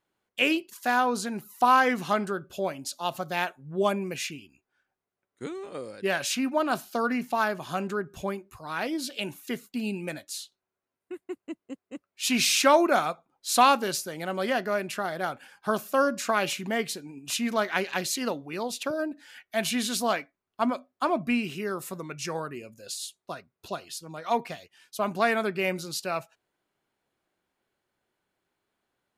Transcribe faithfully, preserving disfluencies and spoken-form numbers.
eight thousand five hundred points off of that one machine. Good. Yeah, she won a thirty-five hundred point prize in fifteen minutes. She showed up, saw this thing, and I'm like, yeah, go ahead and try it out. Her third try, she makes it, and she like, I, I see the wheels turn, and she's just like, I'm a, I'm gonna be here for the majority of this like place. And I'm like, okay. So I'm playing other games and stuff.